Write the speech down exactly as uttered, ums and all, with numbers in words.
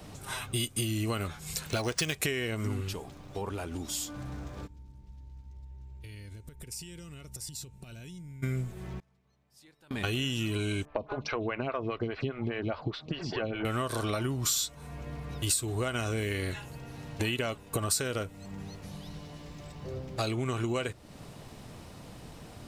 Y, y bueno, la cuestión es que... Lucho por la luz. Eh, después crecieron, Arthas hizo paladín. Ahí el papucho buenardo que defiende la justicia, el honor, la luz y sus ganas de, de ir a conocer algunos lugares